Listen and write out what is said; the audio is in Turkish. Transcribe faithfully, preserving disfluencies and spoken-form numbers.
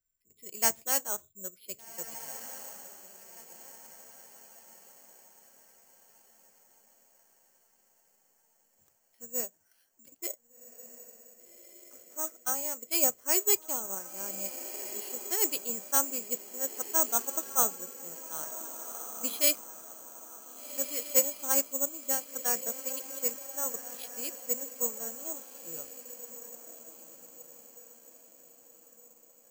Bütün ilaçlar da aslında bu şekilde bulunuyor. Tabii. Bir de hah, aynen bir de yapay zeka var yani. Düşünsene bir insan bilgisine hatta daha da fazlasına sahip. Bir şey tabii senin sahip olamayacağın kadar datayı içerisine alıp işleyip senin sorularını yanıtlıyor.